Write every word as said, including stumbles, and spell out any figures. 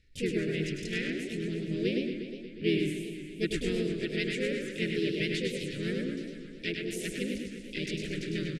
Two romantic tales in one volume, with The Twelve Adventurers and The Adventures in Ireland, April second, eighteen twenty-nine.